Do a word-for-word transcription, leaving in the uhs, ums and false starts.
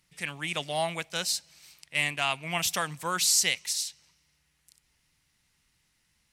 You can read along with us. And uh, we want to start in verse six.